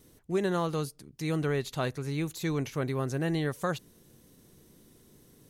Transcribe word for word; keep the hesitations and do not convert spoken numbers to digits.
winning all those the underage titles, the youth two and twenty-ones, and then in your first